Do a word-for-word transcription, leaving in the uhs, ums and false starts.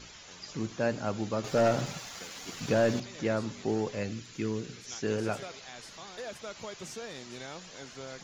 Sultan Abu Bakar, Gan Thiam Poh and Teo Ser Luck.